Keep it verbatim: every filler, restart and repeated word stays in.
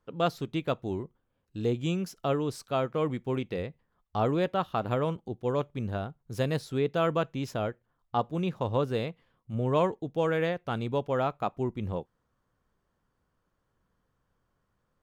বা চুটি কাপোৰ, লেগিংছ আৰু স্কাৰ্টৰ বিপৰীতে আৰু এটা সাধাৰণ ওপৰত পিন্ধা যেনে চুৱেটাৰ বা টি-চাৰ্ট, আপুনি সহজে মূৰৰ ওপৰেৰে টানিব পৰা কাপোৰ পিন্ধক।